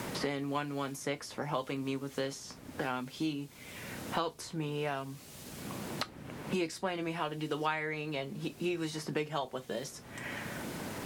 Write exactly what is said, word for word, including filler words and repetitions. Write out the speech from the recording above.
in one one six for helping me with this. Um, he helped me, um, he explained to me how to do the wiring, and he, he was just a big help with this.